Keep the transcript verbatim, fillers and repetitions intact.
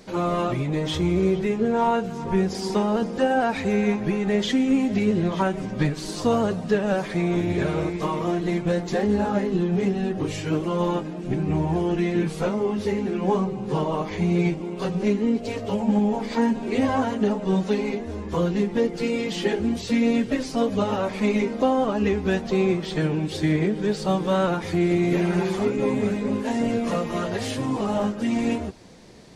بنشيد العذب الصداح بنشيد العذب الصداح يا طالبة العلم البشرى من نور الفوز الوضاح قد نلت طموحا يا نبضي طالبتي شمسي بصباحي طالبتي شمسي بصباحي يا حلم أيقظ أشواقي